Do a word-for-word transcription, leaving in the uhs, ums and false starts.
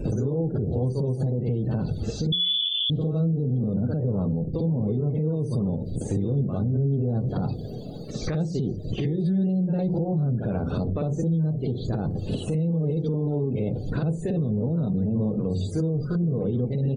数多く放送されていたコント番組の中では最も追い分け要素の強い番組であった。しかし、きゅうじゅうねんだいこう半から活発になってきた規制の影響を受け、かつてのような旨の露出を含むお色気ネ